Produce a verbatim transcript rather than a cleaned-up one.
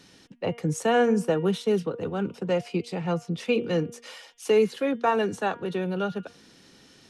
their concerns, their wishes, what they want for their future health and treatment. So through Balance App, we're doing a lot of